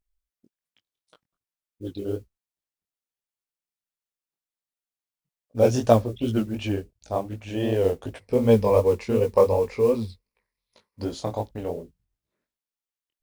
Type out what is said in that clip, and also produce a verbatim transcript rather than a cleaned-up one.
Les deux. Vas-y, t'as un peu plus de budget. T'as un budget euh, que tu peux mettre dans la voiture et pas dans autre chose de cinquante mille euros.